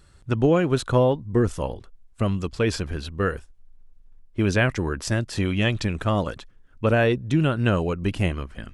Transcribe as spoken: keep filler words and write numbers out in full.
The boy was called Berthold, from the place of his birth. He was afterward sent to Yankton College, but I do not know what became of him.